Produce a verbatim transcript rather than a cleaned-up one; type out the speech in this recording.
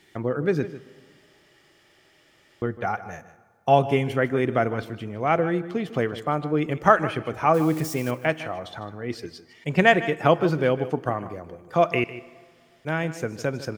Gambler or visit gambler dot net. All games regulated by the West Virginia Lottery. Please play responsibly in partnership with Hollywood Casino at Charlestown Races. In Connecticut, help is available for problem gambling. Call eight eight nine seven seven seven.